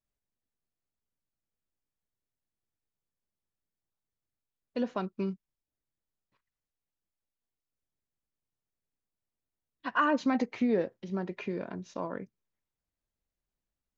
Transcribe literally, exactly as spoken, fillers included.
Elefanten. Ah, ich meinte Kühe. Ich meinte Kühe. I'm sorry.